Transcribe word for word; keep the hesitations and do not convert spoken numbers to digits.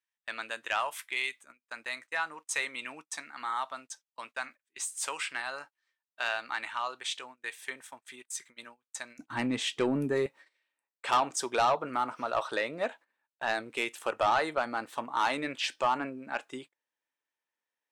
wenn man dann drauf geht und dann denkt, ja, nur zehn Minuten am Abend und dann ist so schnell ähm, eine halbe Stunde, fünfundvierzig Minuten, eine Stunde, kaum zu glauben, manchmal auch länger, ähm, geht vorbei, weil man vom einen spannenden Artikel